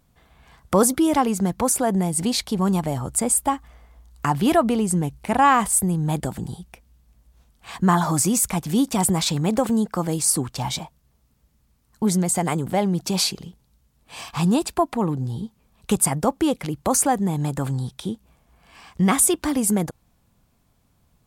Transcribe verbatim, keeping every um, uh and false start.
Pozbierali sme posledné zvyšky voňavého cesta a vyrobili sme krásny medovník. Mal ho získať víťaz našej medovníkovej súťaže. Už sme sa na ňu veľmi tešili. Hneď popoludní, keď sa dopiekli posledné medovníky, nasypali sme do